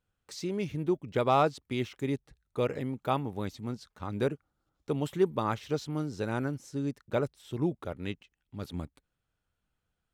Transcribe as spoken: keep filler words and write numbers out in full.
قسیم ہندُک جواز پیش کٔرِتھ کٔر أمۍ کم وٲنٛسہِ منٛز خانٛدر تہٕ مُسلم معاشرس منٛز زنانَن سۭتۍ غلط سلوک کرنٕچ مذمت۔